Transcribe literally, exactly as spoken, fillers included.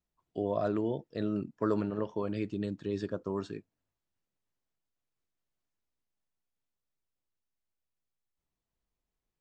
o algo, en, por lo menos los jóvenes que tienen trece, catorce.